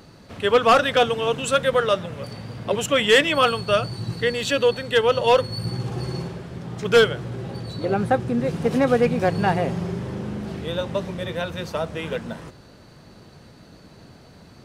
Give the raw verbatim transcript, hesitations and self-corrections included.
Cable बाहर निकाल लूँगा और दूसरा केबल डाल दूँगा। अब उसको ये नहीं मालूम था कि नीचे दो तीन केबल और उदय में। ये लमसम कितने बजे की घटना है? ये लगभग मेरे ख्याल से सात बजे की घटना है।